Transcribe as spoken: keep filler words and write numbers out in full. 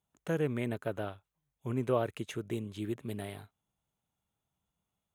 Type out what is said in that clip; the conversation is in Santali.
ᱰᱟᱠᱛᱟᱨᱮ ᱢᱮᱱ ᱟᱠᱟᱫᱟ ᱩᱱᱤ ᱫᱚ ᱟᱨ ᱠᱤᱪᱷᱩ ᱫᱤᱱ ᱡᱤᱣᱮᱫ ᱢᱮᱱᱟᱭᱟ ᱾